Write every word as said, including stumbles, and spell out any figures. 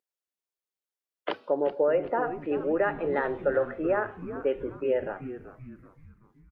Como poeta figura en la Antología de tu tierra.